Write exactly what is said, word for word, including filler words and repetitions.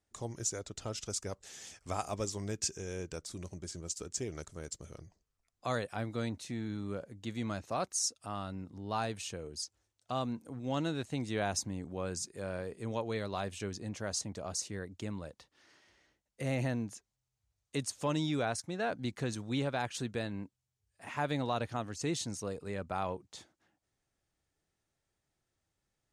gekommen ist, er hat total Stress gehabt, war aber so nett, äh, dazu noch ein bisschen was zu erzählen. Da können wir jetzt mal hören. All right, I'm going to give you my thoughts on live shows. Um, one of the things you asked me was, uh, in what way are live shows interesting to us here at Gimlet? And it's funny you ask me that because we have actually been having a lot of conversations lately about